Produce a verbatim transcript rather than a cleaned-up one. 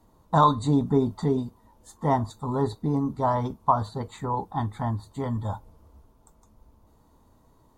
L G B T stands for lesbian, gay, bisexual and transgender.